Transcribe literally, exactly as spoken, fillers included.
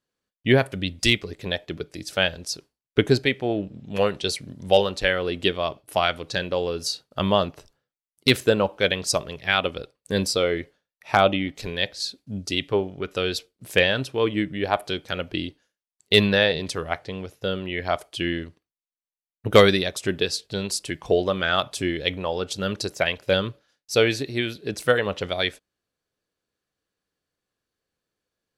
you have to be deeply connected with these fans, because people won't just voluntarily give up five or ten dollars a month if they're not getting something out of it. And so how do you connect deeper with those fans? Well, you, you have to kind of be in there interacting with them. You have to go the extra distance to call them out, to acknowledge them, to thank them. So he's, he was, it's very much a value.